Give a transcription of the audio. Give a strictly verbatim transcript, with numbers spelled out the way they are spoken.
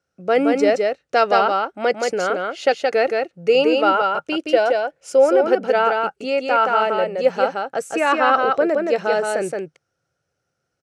बञ्जर्, तवा, मच्ना, शक्कर्, देन्वा अपि च सोनभद्रा इत्येताः नद्यः अस्याः उपनद्यः सन्ति।